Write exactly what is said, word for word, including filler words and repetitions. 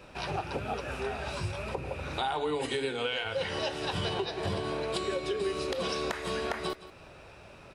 Ah, we won't get into that.